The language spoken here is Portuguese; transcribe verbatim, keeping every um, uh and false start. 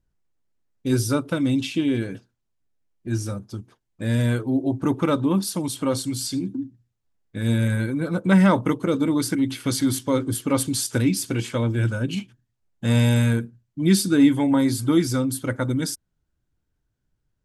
Exatamente, exato. É, o, o procurador são os próximos cinco. É, na, na real, procurador eu gostaria que fosse os, po- os próximos três, para te falar a verdade. É, nisso daí vão mais dois anos para cada